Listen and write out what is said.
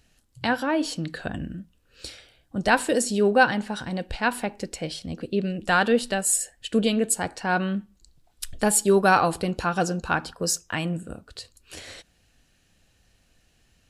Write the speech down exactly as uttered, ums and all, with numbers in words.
erreichen können. Und dafür ist Yoga einfach eine perfekte Technik, eben dadurch, dass Studien gezeigt haben, dass Yoga auf den Parasympathikus einwirkt.